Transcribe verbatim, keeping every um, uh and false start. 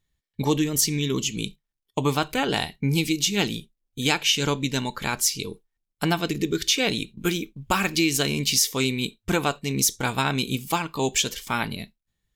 głodującymi ludźmi. Obywatele nie wiedzieli, jak się robi demokrację, a nawet gdyby chcieli, byli bardziej zajęci swoimi prywatnymi sprawami i walką o przetrwanie.